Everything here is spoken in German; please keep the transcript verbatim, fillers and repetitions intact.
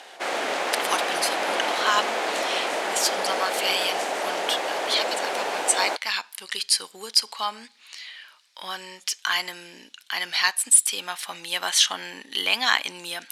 Fortbildungsverbot auch haben bis zu den Sommerferien. Und äh, ich habe jetzt einfach mal Zeit gehabt, wirklich zur Ruhe zu kommen und einem, einem Herzensthema von mir, was schon länger in mir